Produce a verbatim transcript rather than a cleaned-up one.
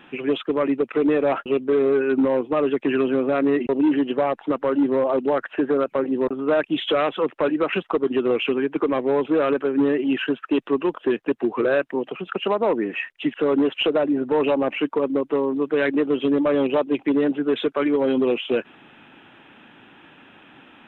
już wnioskowali do premiera, żeby no, znaleźć jakieś rozwiązanie i obniżyć V A T na paliwo albo akcyzę na paliwo. Za jakiś czas od paliwa wszystko będzie droższe. To nie tylko nawozy, ale pewnie i wszystkie produkty typu chleb, bo to wszystko trzeba dowieźć. Ci, co nie sprzedali zboża na przykład, no to, no to jak nie dość, że nie mają żadnych pieniędzy, to jeszcze paliwo mają droższe.